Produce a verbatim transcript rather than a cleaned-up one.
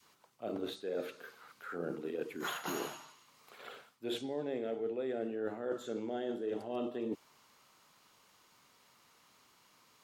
on the staff currently at your school. This morning I would lay on your hearts and minds a haunting